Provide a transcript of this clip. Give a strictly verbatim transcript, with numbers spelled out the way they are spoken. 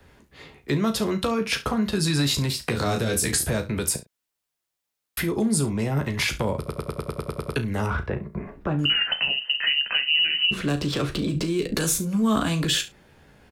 In Mathe und Deutsch konnte sie sich nicht gerade als Experten bezeichnen. Für umso mehr in Sport, im Nachdenken. Beim hatte ich auf die Idee, dass nur ein Gest